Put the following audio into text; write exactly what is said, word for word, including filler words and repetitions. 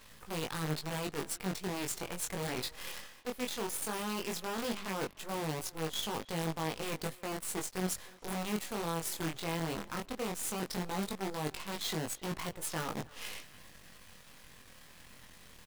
armed neighbours continues to escalate. Officials say Israeli Harriet drones were shot down by air defence systems or neutralised through jamming after being sent to multiple locations in Pakistan.